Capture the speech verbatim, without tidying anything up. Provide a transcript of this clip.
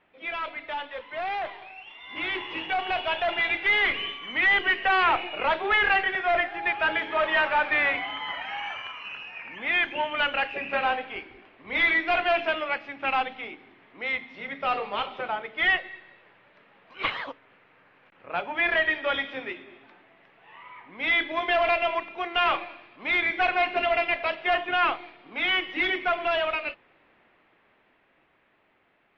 గిరా బిడ్డ అని చెప్పి ఈ చిన్నమ్ల గడ్డ మీదకి మీ బిడ్డ రఘువీర్ రెడ్డిని తోలించింది తల్లి సోనియా గాంధీ. మీ భూములను రక్షించడానికి, మీ రిజర్వేషన్లు రక్షించడానికి, మీ జీవితాలు మార్చడానికి రఘువీర్ రెడ్డిని తోలించింది. మీ భూమి ఎవడన్నా ముట్టుకున్నా, మీ రిజర్వేషన్ ఎవడన్నా టచ్ చేసినా, మీ జీవితంలో ఎవడన్నా